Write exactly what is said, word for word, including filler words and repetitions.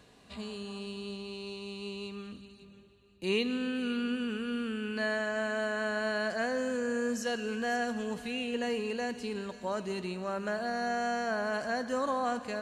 إنا أنزلناه في ليلة القدر وما أدراك